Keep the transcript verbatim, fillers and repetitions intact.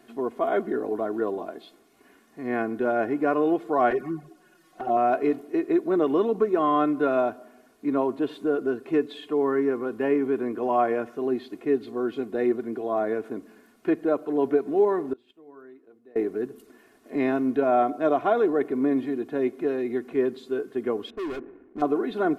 for a five-year-old, I realized. And uh, he got a little frightened. Uh, it, it, it went a little beyond, uh, you know, just the, the kid's story of a David and Goliath, at least the kid's version of David and Goliath, and picked up a little bit more of the story of David. And, uh, and I highly recommend you to take uh, your kids to, to go see it. Now, the reason I'm